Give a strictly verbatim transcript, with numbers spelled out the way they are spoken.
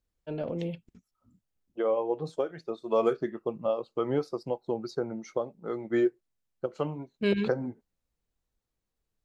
an der Uni. Ja, aber das freut mich, dass du da Löcher gefunden hast. Bei mir ist das noch so ein bisschen im Schwanken irgendwie. Ich habe schon Hm. kein